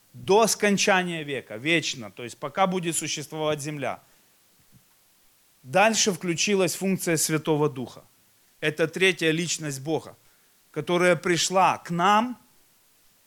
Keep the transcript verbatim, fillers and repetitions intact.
до скончания века, вечно, то есть пока будет существовать земля. Дальше включилась функция Святого Духа. Это третья личность Бога, которая пришла к нам